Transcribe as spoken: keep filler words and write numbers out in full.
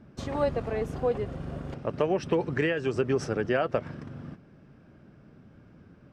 С чего это происходит? От того, что грязью забился радиатор.